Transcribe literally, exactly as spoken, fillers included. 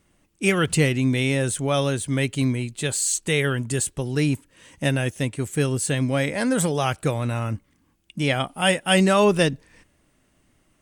irritating me as well as making me just stare in disbelief. And I think you'll feel the same way. And there's a lot going on. Yeah, I, I know that